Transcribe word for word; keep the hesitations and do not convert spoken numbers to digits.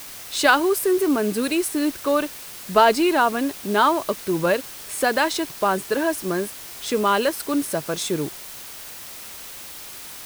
شاہو سٕنٛزِ منظوٗری سۭتۍ کوٚر باجی راوَن نَو اکتوبر سداہ شتھ پانٛژترٕہس منٛز شمالس کُن سفر شروٗع۔